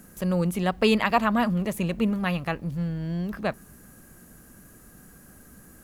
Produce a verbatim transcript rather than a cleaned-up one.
สนุนศิลปินอ่ะก็ทำให้แต่ศิลปินเมืองใหม่อย่างกันคือแบบ